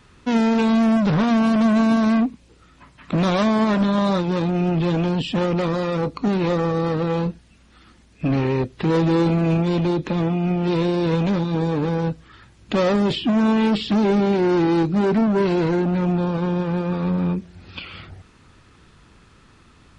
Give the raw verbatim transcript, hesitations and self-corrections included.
జ్ఞానాంజనశలాకయా నేత్రయోన్మిలితం యేన తస్మై శ్రీ గురువే నమః.